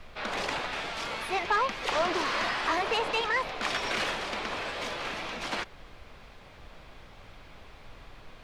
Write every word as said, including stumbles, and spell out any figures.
先輩、温度安定しています。